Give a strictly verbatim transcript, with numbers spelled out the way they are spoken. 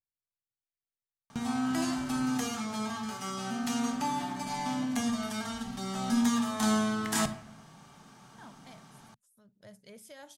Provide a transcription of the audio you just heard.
Esse eu acho